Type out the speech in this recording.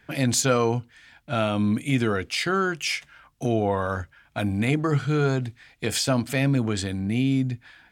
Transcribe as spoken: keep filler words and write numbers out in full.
And so um, either a church or a neighborhood, if some family was in need,